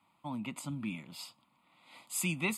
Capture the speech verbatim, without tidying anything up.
and get some beers. See, this